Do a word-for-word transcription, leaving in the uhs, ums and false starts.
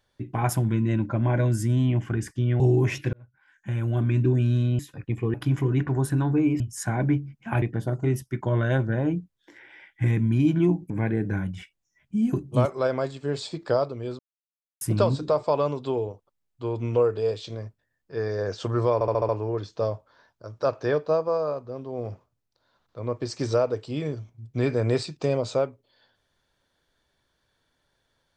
E passam vendendo camarãozinho, fresquinho, ostra, é, um amendoim. Aqui em Floripa, aqui em Floripa você não vê isso, sabe? Aí, pessoal, aqueles picolé, velho, é, milho, variedade. E, eu- Lá, e lá é mais diversificado mesmo. Então, você sim, está falando do, do Nordeste, né? É, sobre val- valores e tal. Até eu estava dando, um- dando uma pesquisada aqui ne- nesse tema, sabe?